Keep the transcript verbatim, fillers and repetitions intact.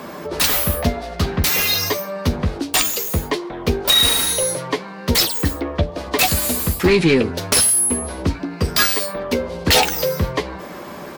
Preview.